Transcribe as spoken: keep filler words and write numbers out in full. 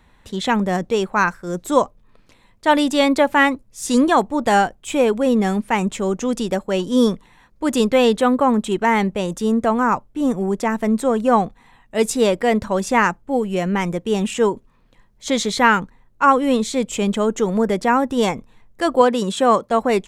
提倡的对话合作。赵立坚这番行有不得却未能反求诸己的回应，不仅对中共举办北京冬奥并无加分作用，而且更投下不圆满的变数。事实上，奥运是全球瞩目的焦点，各国领袖都会